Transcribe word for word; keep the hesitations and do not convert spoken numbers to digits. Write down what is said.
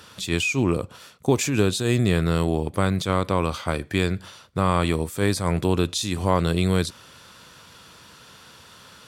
结束了。过去的这一年呢，我搬家到了海边，那有非常多的计划呢，因为